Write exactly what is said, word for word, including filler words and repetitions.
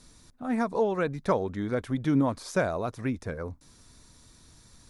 I have already told you that we do not sell at retail.